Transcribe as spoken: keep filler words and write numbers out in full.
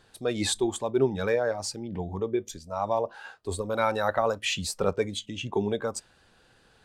jsme jistou slabinu měli a já jsem ji dlouhodobě přiznával, to znamená nějaká lepší, strategičtější komunikace.